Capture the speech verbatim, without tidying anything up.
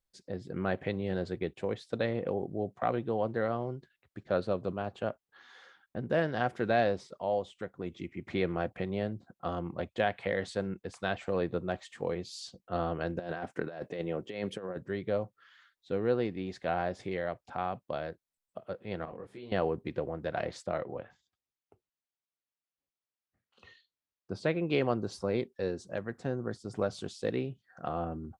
is, in my opinion, is a good choice today. It will, will probably go under-owned because of the matchup. And then after that, it's all strictly G P P, in my opinion. Um, like Jack Harrison, it's naturally the next choice. Um, and then after that, Daniel James or Rodrigo. So really these guys here up top, but, uh, you know, Rafinha would be the one that I start with. The second game on the slate is Everton versus Leicester City. Um,